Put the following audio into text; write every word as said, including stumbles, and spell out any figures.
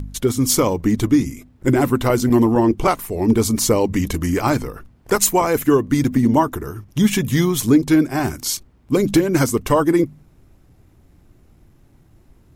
doesn't sell B two B, and advertising on the wrong platform doesn't sell B two B either. That's why if you're a B two B marketer, you should use LinkedIn ads. LinkedIn has the targeting